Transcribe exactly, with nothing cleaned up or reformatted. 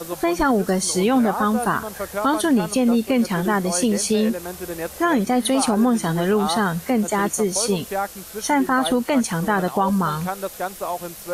分享五个实用的方法，帮助你建立更强大的信心，让你在追求梦想的路上更加自信，散发出更强大的光芒。